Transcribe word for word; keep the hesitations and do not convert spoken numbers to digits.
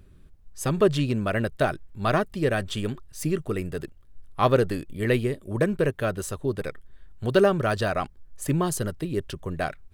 சம்பஜியின் மரணத்தால் மராத்திய இராஜ்ஜியம் சீர்குலைந்தது, அவரது இளைய, உடன்பிறக்காத சகோதரர் முதலாம் ராஜாராம் சிம்மாசனத்தை ஏற்றுக்கொண்டார்.